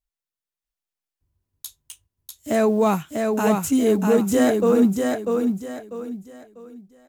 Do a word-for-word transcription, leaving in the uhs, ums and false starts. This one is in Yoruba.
Ẹ̀wà àti ègbò jẹ́ oúnjẹ oúnjẹ oúnjẹ oúnjẹ.